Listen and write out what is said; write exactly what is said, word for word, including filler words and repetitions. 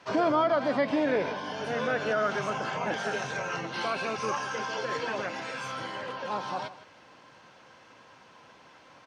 Kyllä mä odotin se kirja. Niin mäkin odotin, mutta taas joutuu tehtämään.